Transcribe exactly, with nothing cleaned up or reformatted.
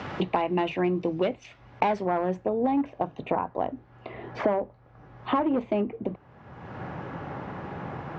by measuring the width as well as the length of the droplet. So how do you think the